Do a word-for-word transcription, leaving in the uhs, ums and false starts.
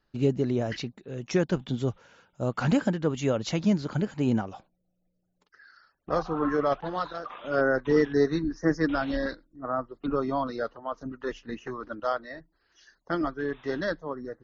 이게 들이야 지 쥐었던서 간데 간데 더지요 책임도 간데 간데 이나로 나서 먼저라 토마타 데레린 세세나게 나라도 필요 용이야 토마타 미드시리 쇼던다네 당가도 데네 토리야